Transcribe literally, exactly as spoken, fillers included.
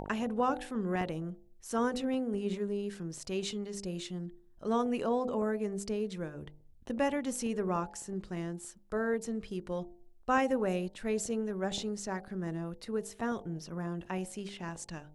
I had walked from Reading, sauntering leisurely from station to station along the old Oregon stage road, the better to see the rocks and plants, birds and people, by the way tracing the rushing Sacramento to its fountains around icy Shasta.